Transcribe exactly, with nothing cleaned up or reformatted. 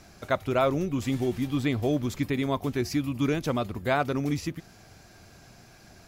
a capturar um dos envolvidos em roubos que teriam acontecido durante a madrugada no município